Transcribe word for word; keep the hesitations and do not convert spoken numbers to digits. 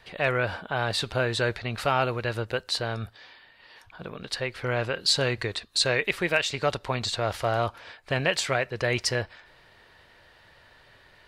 error, uh, I suppose, opening file or whatever, but um, I don't want to take forever. So good. So if we've actually got a pointer to our file, then let's write the data.